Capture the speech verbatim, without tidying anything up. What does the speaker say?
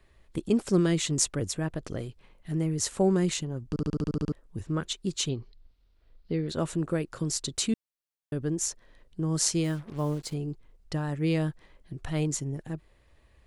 The inflammation spreads rapidly, and there is formation of blood with much itching. There is often great constitutional disturbance, nausea, vomiting, diarrhea, and pains in the abdomen.